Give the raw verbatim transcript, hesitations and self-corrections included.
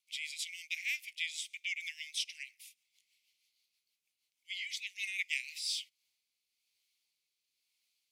Jesus and on behalf of Jesus, but do it in their own strength. We usually run out of gas.